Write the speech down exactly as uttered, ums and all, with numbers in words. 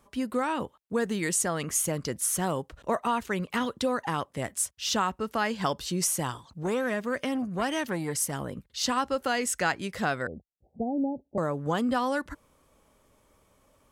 you grow. Whether you're selling scented soap or offering outdoor outfits, Shopify helps you sell. Wherever and whatever you're selling, Shopify's got you covered. Sign up for a one dollar per